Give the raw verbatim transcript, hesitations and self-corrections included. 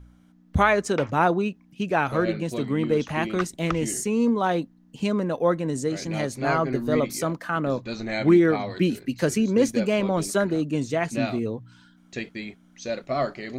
prior to the bye week, he got hurt against the Green Bay Packers, and it seemed like him and the organization right, now has now developed some kind of weird beef because he missed the game on Sunday against Jacksonville. Now, take the S A T A power cable.